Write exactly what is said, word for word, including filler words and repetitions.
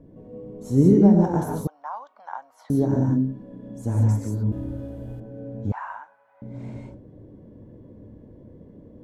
silberne Astronautenanzüge an, sagst du. Ja,